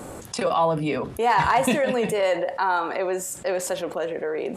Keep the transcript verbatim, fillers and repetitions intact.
to all of you. Yeah, I certainly did. Um, it was it was such a pleasure to read.